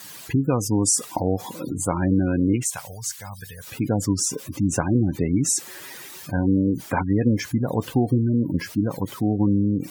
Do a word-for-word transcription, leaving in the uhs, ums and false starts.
Pegasus auch seine nächste Ausgabe der Pegasus Designer Days. Ähm, da werden Spieleautorinnen und Spieleautoren